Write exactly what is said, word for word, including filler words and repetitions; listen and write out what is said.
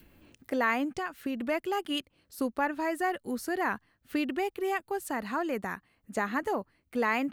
client ᱟᱜ feedback ᱞᱟᱹᱜᱤᱫ supervisor ᱩᱥᱟᱹᱨᱟ ᱯᱷᱤᱰᱵᱮᱠ ᱨᱮᱭᱟᱜ ᱠᱚ ᱥᱟᱨᱦᱟᱣ ᱞᱮᱫᱟ ᱡᱟᱦᱟᱸ ᱫᱚ ᱠᱞᱟᱭᱮᱱᱴ